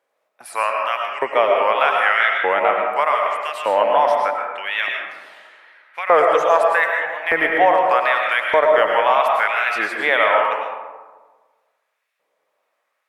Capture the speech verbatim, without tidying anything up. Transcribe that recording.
saattaa purkautua lähiaikoina. Varoitustaso on nostettu ja varoitusasteikko on neliportainen, joten korkeammalla asteella ei siis vielä ole.